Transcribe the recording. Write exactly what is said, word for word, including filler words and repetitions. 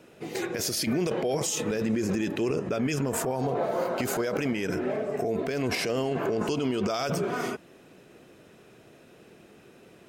essa segunda posse, né, de mesa diretora da mesma forma que foi a primeira, com o pé no chão, com toda humildade.